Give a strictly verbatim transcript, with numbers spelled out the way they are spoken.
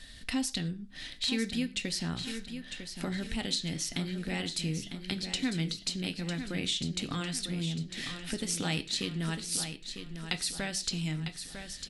Custom, she Custom. rebuked herself she rebuked herself for her pettishness and ingratitude, and, and determined to make a reparation to honest William for the slight she had not expressed to him